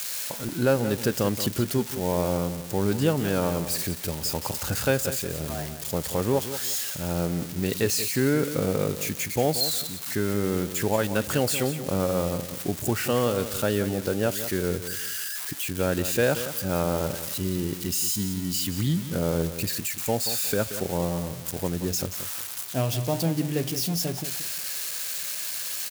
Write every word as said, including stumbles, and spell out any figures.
Là, on est peut-être un petit peu tôt pour, euh, pour le dire, mais euh, parce que c'est encore très frais, ça fait euh, trois jours. Euh, mais est-ce que euh, tu, tu penses que tu auras une appréhension euh, au prochain euh, trail montagnard que, que tu vas aller faire euh, et, et si, si oui, euh, qu'est-ce que tu penses faire pour, euh, pour remédier à ça? Alors, j'ai pas entendu le début de la question, ça coupe.